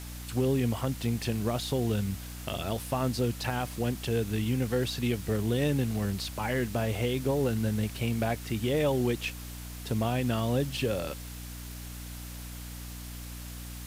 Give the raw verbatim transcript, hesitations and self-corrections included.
William Huntington Russell and uh, Alfonso Taft went to the University of Berlin and were inspired by Hegel, and then they came back to Yale, which, to my knowledge, uh,